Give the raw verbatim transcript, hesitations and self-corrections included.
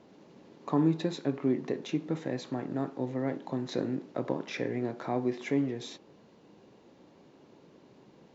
commuters agreed that cheaper fares might not override concerns about sharing A car with strangers